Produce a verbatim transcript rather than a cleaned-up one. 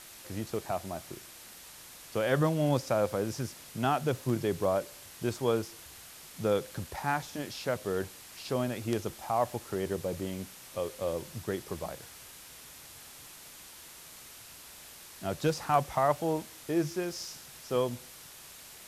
because you took half of my food. So everyone was satisfied. This is not the food they brought. This was the compassionate shepherd showing that he is a powerful creator by being a, a great provider. Now, just how powerful is this? So